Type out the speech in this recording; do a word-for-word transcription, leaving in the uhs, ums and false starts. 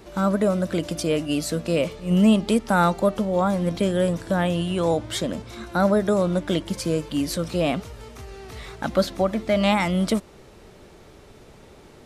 അവിടെ ഒന്ന് ക്ലിക്ക് ചെയ്യുക ഗീസ്. ഓക്കെ, എന്നിട്ട് താഴോട്ട് പോവാം. എന്നിട്ട് നിങ്ങൾക്ക് ഈ ഓപ്ഷൻ അവിടെ ഒന്ന് ക്ലിക്ക് ചെയ്യുക ഗീസ്. ഓക്കെ, അപ്പോൾ സ്പോട്ടിൽ തന്നെ അഞ്ച്